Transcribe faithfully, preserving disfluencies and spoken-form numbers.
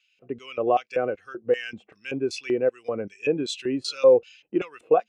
to go into lockdown. It hurt bands tremendously and everyone in the industry. So, you know, reflecting